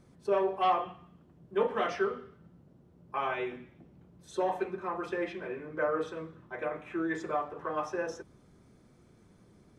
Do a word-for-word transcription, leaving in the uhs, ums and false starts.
So, um, no pressure. I softened the conversation. I didn't embarrass him. I got him curious about the process.